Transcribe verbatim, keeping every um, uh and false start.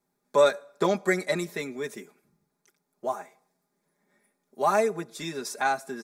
But don't bring anything with you. Why? Why would Jesus ask the